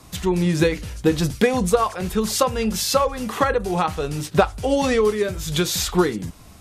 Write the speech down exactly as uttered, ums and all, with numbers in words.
music that just builds up until something so incredible happens that all the audience just scream.